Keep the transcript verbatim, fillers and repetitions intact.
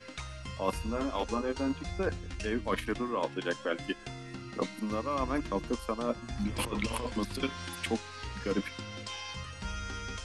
Aslında hani ablan evden çıksa ev aşırı rahatlayacak belki. Bunlara rağmen kalkıp sana laf atması çok garip.